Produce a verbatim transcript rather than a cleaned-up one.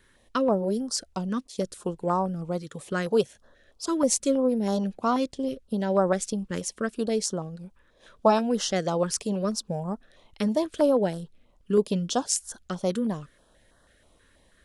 Our wings are not yet full grown or ready to fly with, so we still remain quietly in our resting place for a few days longer, when we shed our skin once more, and then fly away, looking just as I do now.